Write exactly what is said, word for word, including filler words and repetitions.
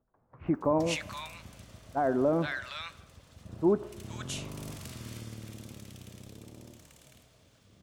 Chicão, Chicão Darlan, Darlan Tuti, Tuti.